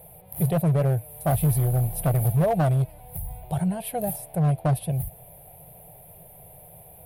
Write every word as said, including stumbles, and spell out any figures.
is definitely better slash easier than starting with no money, but I'm not sure that's the right question.